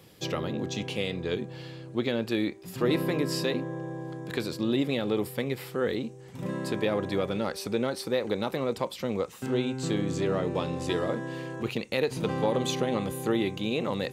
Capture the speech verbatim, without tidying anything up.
strumming, which you can do. We're going to do three fingered C, because it's leaving our little finger free to be able to do other notes. So the notes for that, we've got nothing on the top string, we've got three, two, zero, one, zero. We can add it to the bottom string on the three again, on that